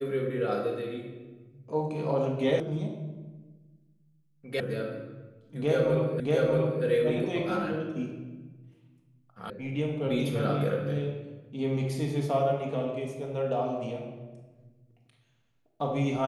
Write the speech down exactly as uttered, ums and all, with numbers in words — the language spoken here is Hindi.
फेवरेट रात है तेरी। ओके, और गैस नहीं है? क्या दिया अभी? क्योंकि गैस अब मतलब क्योंकि गैस अब मतलब रेवड़ी पहले को तो एकदम पकाना है। लो थी, हाँ, मीडियम कर दी बीच में ला मैंने। के रख दे। ये ये मिक्सी से सारा निकाल के इसके अंदर डाल दिया। अभी हाँ,